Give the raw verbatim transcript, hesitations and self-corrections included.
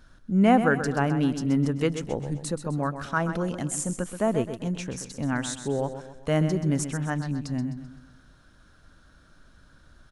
Never did I meet an individual who took a more kindly and sympathetic interest in our school than did Mister Huntington.